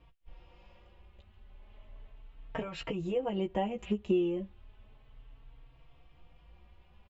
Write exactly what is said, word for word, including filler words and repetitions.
Крошка Ева летает в Икее.